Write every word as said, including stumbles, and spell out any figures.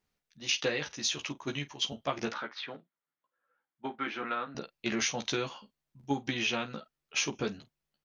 Lichtaert est surtout connu pour son parc d'attractions, Bobbejaanland et le chanteur Bobbejaan Schoppen.